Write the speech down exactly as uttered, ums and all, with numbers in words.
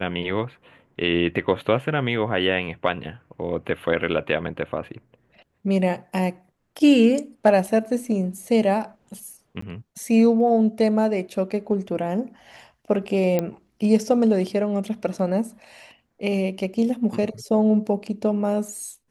amigos. Eh, ¿te costó hacer amigos allá en España o te fue relativamente fácil? Mira, aquí, para serte sincera, s- Ujú. sí hubo un tema de choque cultural, porque, y esto me lo dijeron otras personas, eh, que aquí las mujeres Ujú. son un poquito más